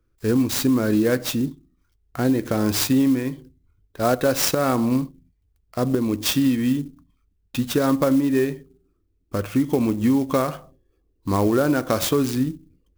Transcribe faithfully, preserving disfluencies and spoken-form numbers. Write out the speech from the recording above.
Emusi Mariachi, Anne Kansiime, Taata Saamu, Abe Mukiibi, Ticha Mpamire, Patrick Mujuuka, Maulana Kasozi,